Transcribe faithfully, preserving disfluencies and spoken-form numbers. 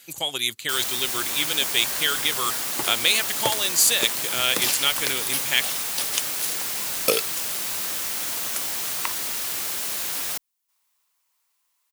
quality of care is delivered, even if a caregiver uh, may have to call in sick. Uh, it's not going to impact.